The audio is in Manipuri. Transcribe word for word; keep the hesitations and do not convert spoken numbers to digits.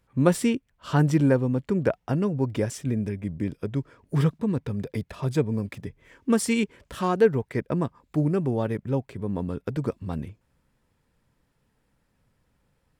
ꯃꯁꯤ ꯍꯥꯟꯖꯤꯜꯂꯕ ꯃꯇꯨꯡꯗ ꯑꯅꯧꯕ ꯒ꯭ꯌꯥꯁ ꯁꯤꯂꯤꯟꯗꯔꯒꯤ ꯕꯤꯜ ꯑꯗꯨ ꯎꯔꯛꯄ ꯃꯇꯝꯗ ꯑꯩ ꯊꯥꯖꯕ ꯉꯝꯈꯤꯗꯦ ꯫ ꯃꯁꯤ ꯊꯥꯗ ꯔꯣꯀꯦꯠ ꯑꯃ ꯄꯨꯅꯕ ꯋꯥꯔꯦꯞ ꯂꯧꯈꯤꯕ ꯃꯃꯜ ꯑꯗꯨꯒ ꯃꯥꯟꯅꯩ!